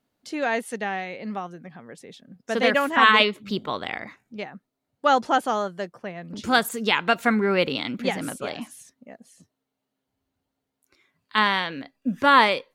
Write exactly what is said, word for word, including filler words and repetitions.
two Aes Sedai involved in the conversation. But so they don't have five the, people there. Yeah. Well, plus all of the clan chiefs. Plus, yeah, but from Ruidian, presumably. Yes, yes, yes. Um, but